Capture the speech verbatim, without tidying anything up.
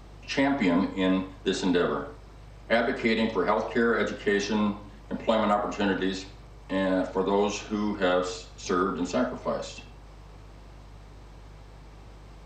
champion in this endeavor, advocating for health care, education, employment opportunities, and for those who have served and sacrificed.